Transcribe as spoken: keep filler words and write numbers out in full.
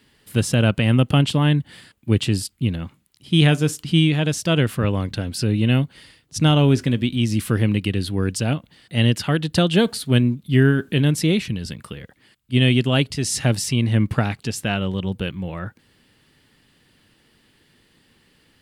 the setup and the punchline, which is, you know, he has a he had a stutter for a long time, so you know it's not always going to be easy for him to get his words out, and it's hard to tell jokes when your enunciation isn't clear. You know, you'd like to have seen him practice that a little bit more.